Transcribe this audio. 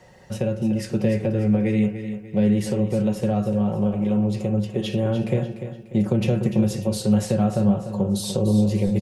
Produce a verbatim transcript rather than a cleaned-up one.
serata in discoteca dove magari vai lì solo per la serata, ma magari la musica non ti piace neanche. Il concerto è come se fosse una serata, ma con solo musica che